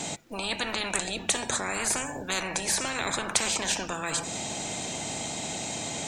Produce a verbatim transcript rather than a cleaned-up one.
Neben den beliebten Preisen werden diesmal auch im technischen Bereich